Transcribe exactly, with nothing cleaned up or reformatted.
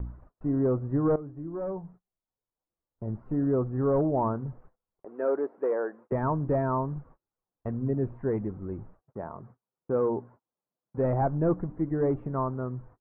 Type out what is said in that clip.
serial zero zero and serial zero one, and notice they are down, down, administratively down. So they have no configuration on them.